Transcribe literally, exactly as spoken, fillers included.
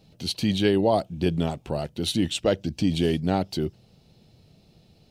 Does T J Watt did not practice. You expected T J not to.